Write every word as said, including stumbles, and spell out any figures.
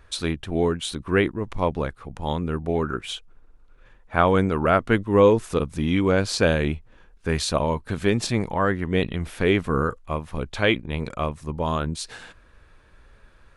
towards the great republic upon their borders. How in the rapid growth of the U S A, they saw a convincing argument in favor of a tightening of the bonds